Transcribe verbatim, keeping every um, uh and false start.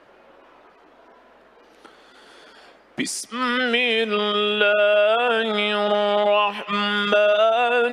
بسم الله الرحمن